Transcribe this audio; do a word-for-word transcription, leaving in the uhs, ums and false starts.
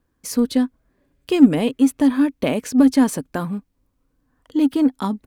سوچا کہ میں اس طرح ٹیکس بچا سکتا ہوں، لیکن اب